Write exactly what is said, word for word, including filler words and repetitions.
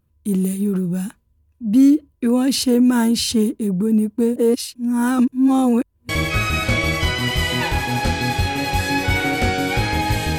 ilẹ̀ Yorùbá. Bí wọ́n ṣe máa ń ṣe ègbò ni pé wọ́n á mọ̀wé